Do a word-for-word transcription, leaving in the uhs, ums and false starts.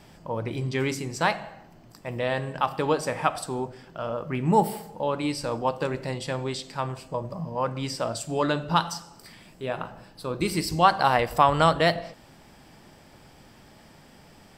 or the injuries inside. And then afterwards it helps to uh, remove all these uh, water retention which comes from all these uh, swollen parts. Yeah, so this is what I found out that